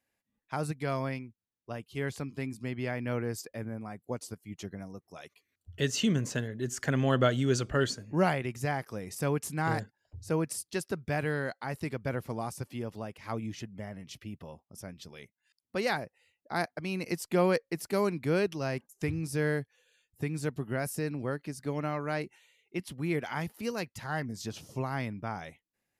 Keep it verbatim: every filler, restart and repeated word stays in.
how's it going? Like, here are some things maybe I noticed, and then like, what's the future going to look like? It's human-centered. It's kind of more about you as a person. Right, exactly. So it's not, yeah. so it's just a better, I think a better philosophy of like how you should manage people, essentially. But yeah, I, I mean, it's go, it's going good. Like things are, things are progressing. Work is going all right. It's weird. I feel like time is just flying by.